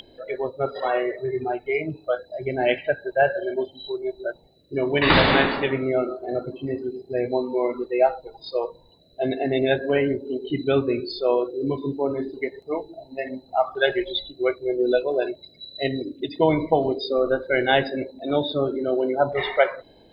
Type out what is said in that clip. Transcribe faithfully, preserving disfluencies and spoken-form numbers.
it was not my really my game, but again I accepted that, and the most important is that you know winning that match giving me an opportunity to play one more the day after. So and and in that way you can keep building. So the most important is to get through, and then after that you just keep working on your level, and and it's going forward. So that's very nice, and and also you know when you have those practices